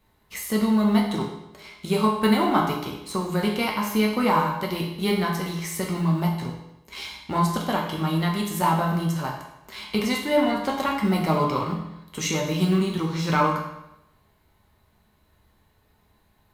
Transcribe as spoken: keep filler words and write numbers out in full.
sedm metrů. Jeho pneumatiky jsou veliké asi jako já, tedy jedna celá sedm metru. Monster trucky mají navíc zábavný vzhled. Existuje Monster Truck Megalodon, což je vyhynulý druh žralok